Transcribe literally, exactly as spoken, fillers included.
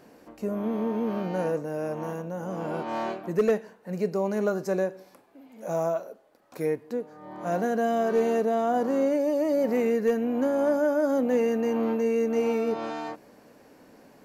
ഇതിൽ എനിക്ക് തോന്നിയുള്ളത് വെച്ചാൽ കേട്ട് അലരാരേ